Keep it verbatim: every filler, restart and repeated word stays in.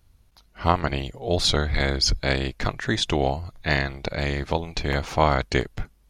Harmony also has a country store and a volunteer fire dep.